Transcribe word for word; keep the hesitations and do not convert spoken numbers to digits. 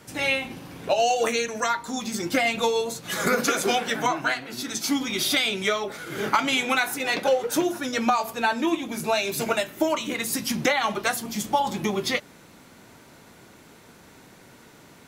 Stand, the old head who rock Coogies and Kangos, who just won't give up rapping. Shit is truly a shame, yo. I mean, when I seen that gold tooth in your mouth, then I knew you was lame. So when that forty hit, it sit you down, but that's what you supposed to do with your